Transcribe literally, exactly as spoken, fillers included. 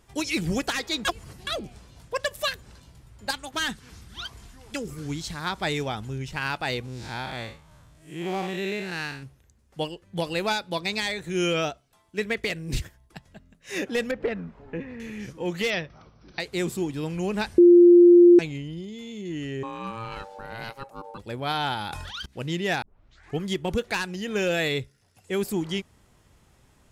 อุ้ยหูตายจริงเอ้า what the fuck ดันออกมาโอ้โหช้าไปว่ะมือช้าไปมือช้าไม่ได้เล่นนานบอกบอกเลยว่าบอกง่ายๆก็คือเล่นไม่เป็นเล่นไม่เป็นโอเคไอเอลสูอยู่ตรงนู้นฮะอย่างนี้บอกเลยว่าวันนี้เนี่ยผมหยิบมาเพื่อการนี้เลยเอลสูยิง